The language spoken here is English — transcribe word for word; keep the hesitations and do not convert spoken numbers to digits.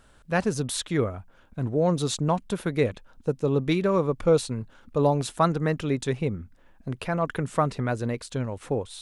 That is obscure, and warns us not to forget that the libido of a person belongs fundamentally to him, and cannot confront him as an external force.